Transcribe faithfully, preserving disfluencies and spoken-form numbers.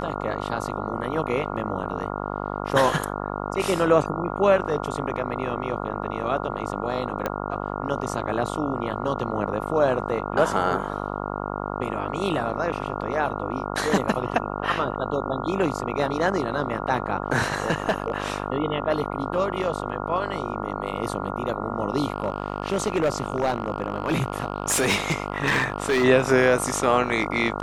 esta es que ya hace como un año que me muerde. Yo sé que no lo hace muy fuerte, de hecho siempre que han venido amigos que han tenido gatos me dicen, bueno, pero no te saca las uñas, no te muerde fuerte, lo hace muy... Pero a mí la verdad es que yo ya estoy harto, ¿viste? Capaz que estoy en mi cama, está todo tranquilo y se me queda mirando y la nada me ataca. Me viene acá al escritorio, se me pone y me, me, eso me tira como un mordisco. Yo sé que lo hace jugando, pero me molesta. Sí, sí, ya sé, así son y, y